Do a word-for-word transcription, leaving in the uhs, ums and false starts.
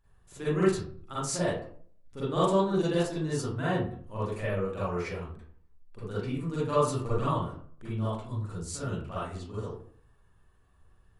been written and said that not only the destinies of men are the care of Darashand, but that even the gods of Perdana be not unconcerned by his will.